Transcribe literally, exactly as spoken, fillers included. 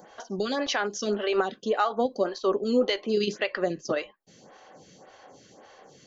bonan ŝancon rimarki alvokon sur unu de tiuj frekvencoj.